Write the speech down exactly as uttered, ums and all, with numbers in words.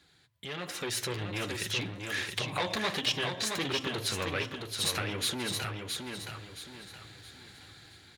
Jana Twojej strony nie odwiedzi, to automatycznie z tej grupy docelowej zostanie usunięta.